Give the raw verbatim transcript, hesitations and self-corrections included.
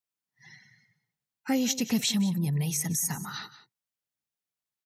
A ještě ke všemu v něm nejsem sama.